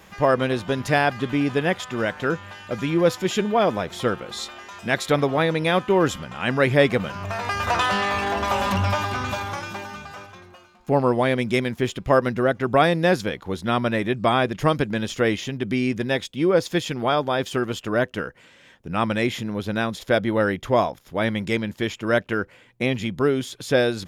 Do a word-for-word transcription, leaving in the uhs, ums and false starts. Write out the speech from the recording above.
Department has been tabbed to be the next director of the U S Fish and Wildlife Service. Next on the Wyoming Outdoorsman, I'm Ray Hageman. Former Wyoming Game and Fish Department Director Brian Nesvik was nominated by the Trump administration to be the next U S Fish and Wildlife Service director. The nomination was announced February twelfth. Wyoming Game and Fish Director Angie Bruce says